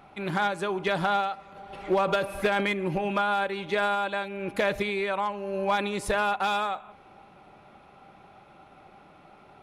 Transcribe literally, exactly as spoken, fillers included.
منها زوجها وبث منهما رجالا كثيرا ونساء